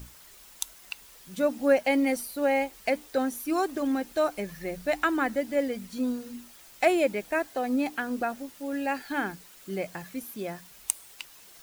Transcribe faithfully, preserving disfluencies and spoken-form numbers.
Dzogoe ene sue etɔ̃ siwo dometɔ eve ƒe amadede le dzɛ̃ eye ɖeka tɔ nye aŋgba ƒuƒu la hã le afi sia.